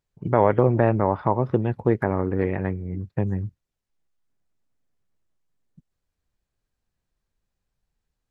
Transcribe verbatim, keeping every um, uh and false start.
แบบว่าโดนแบนแบบว่าเขาก็คือไม่คุยกับเราเลยอะไรอย่างงี้ใช่ไหม